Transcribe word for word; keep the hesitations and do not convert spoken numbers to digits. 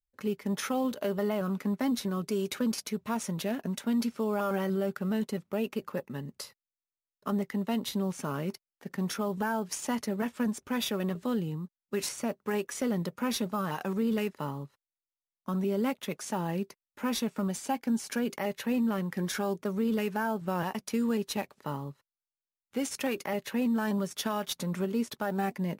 controlled overlay on conventional D twenty-two passenger and twenty-four R L locomotive brake equipment. On the conventional side, the control valves set a reference pressure in a volume, which set brake cylinder pressure via a relay valve. On the electric side, pressure from a second straight air trainline controlled the relay valve via a two-way check valve. This straight air trainline was charged and released by magnet